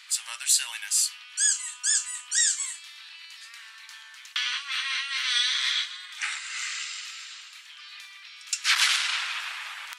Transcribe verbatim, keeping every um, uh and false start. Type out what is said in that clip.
some other silliness.